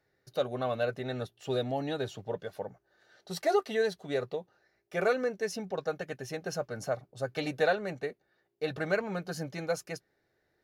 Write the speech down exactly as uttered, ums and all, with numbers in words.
Esto de alguna manera tiene su demonio de su propia forma. Entonces, ¿qué es lo que yo he descubierto? Que realmente es importante que te sientes a pensar. O sea, que literalmente el primer momento es entiendas que